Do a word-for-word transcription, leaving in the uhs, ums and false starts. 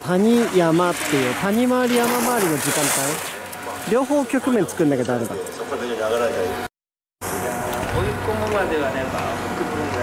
谷山っていう谷回り山回りの時間帯両方局面作るんだけどあるんだ。追い込むまではね、まあ